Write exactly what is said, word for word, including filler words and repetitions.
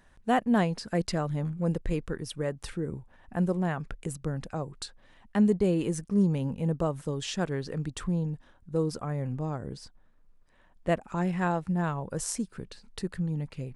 That night, I tell him, when the paper is read through, and the lamp is burnt out, and the day is gleaming in above those shutters and between those iron bars, that I have now a secret to communicate.